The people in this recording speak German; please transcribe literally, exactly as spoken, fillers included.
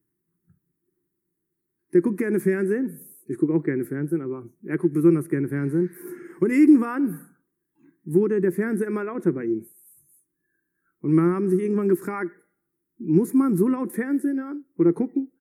Der guckt gerne Fernsehen. Ich gucke auch gerne Fernsehen, aber er guckt besonders gerne Fernsehen. Und irgendwann wurde der Fernseher immer lauter bei ihm. Und man haben sich irgendwann gefragt, muss man so laut Fernsehen hören oder gucken?